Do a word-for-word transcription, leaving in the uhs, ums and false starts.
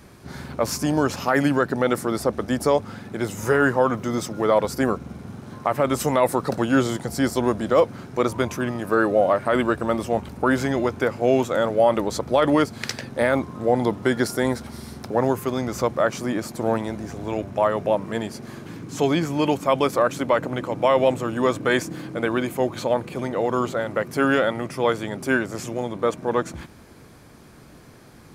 A steamer is highly recommended for this type of detail. It is very hard to do this without a steamer. I've had this one now for a couple years. As you can see, it's a little bit beat up, but it's been treating me very well. I highly recommend this one. We're using it with the hose and wand it was supplied with. And one of the biggest things when we're filling this up actually is throwing in these little BioBomb minis. So these little tablets are actually by a company called BioBombs. They're U S based, and they really focus on killing odors and bacteria and neutralizing interiors. This is one of the best products.